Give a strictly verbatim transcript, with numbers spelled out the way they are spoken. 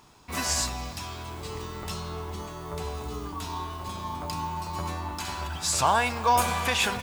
Sign gone fishing.